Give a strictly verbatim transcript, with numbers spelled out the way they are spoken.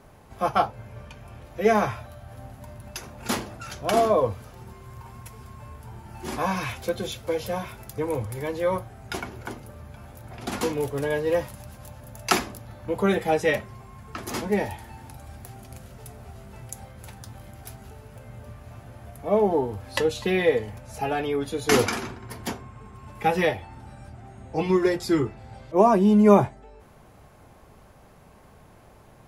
Haha. Ja. 어우. 아, 저도失敗した。でもいい感じよ。もうこんな感じね。もうこれで完成。OK。おう、そして皿に移す。完成。オムレツ。うわ、いい匂い。